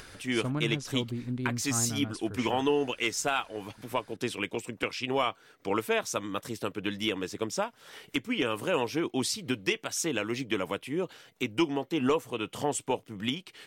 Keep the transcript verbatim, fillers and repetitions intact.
électrique accessible au plus grand nombre, et ça, on va pouvoir compter sur les constructeurs chinois pour le faire. Ça m'attriste un peu de le dire, mais c'est comme ça. Et puis, il y a un vrai enjeu aussi de dépasser la logique de la voiture et d'augmenter l'offre de transport public